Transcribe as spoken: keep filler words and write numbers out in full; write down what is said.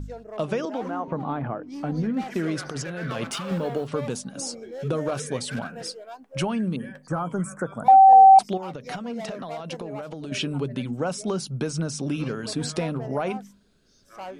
Available now from iHeart, a new series presented by T-Mobile for Business, The Restless Ones. Join me, Jonathan Strickland, explore the coming technological revolution with the restless business leaders who stand right